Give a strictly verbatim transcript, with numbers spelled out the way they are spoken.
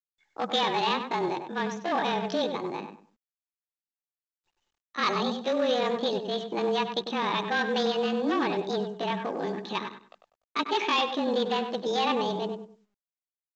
och överätande var så övertygande. Alla historier om tillfrisknande jag fick höra gav mig en enorm inspiration och kraft. Att jag själv kunde identifiera mig med